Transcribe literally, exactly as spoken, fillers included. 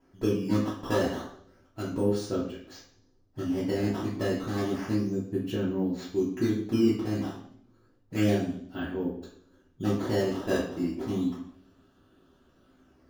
the next class on both subjects, and had answered by promising that the generals would give due attention and, I hoped, make satisfactory opinion.